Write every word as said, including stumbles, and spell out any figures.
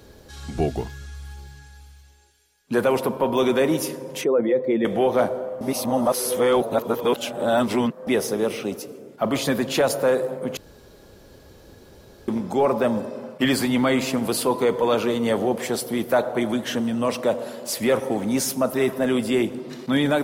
Богу. Для того, чтобы поблагодарить человека или Бога, совершить. Обычно это часто гордым или занимающим высокое положение в обществе и так привыкшим немножко сверху вниз смотреть на людей. Но иногда